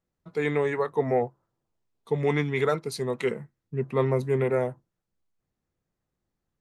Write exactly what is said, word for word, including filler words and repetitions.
y no iba como, como un inmigrante, sino que mi plan más bien era